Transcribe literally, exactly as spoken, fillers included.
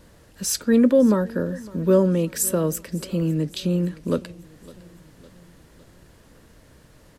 A screenable marker will make cells containing the gene look